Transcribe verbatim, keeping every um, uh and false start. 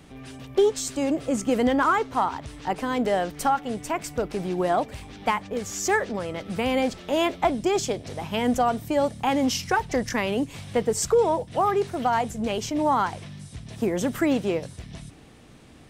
Each student is given an iPod, a kind of talking textbook, if you will, that is certainly an advantage and addition to the hands-on field and instructor training that the school already provides nationwide. Here's a preview.